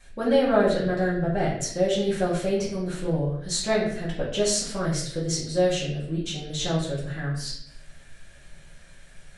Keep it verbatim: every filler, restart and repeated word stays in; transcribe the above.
When they arrived at Madame Babette, Virginie fell fainting on the floor. Her strength had but just sufficed for this exertion of reaching the shelter of the house.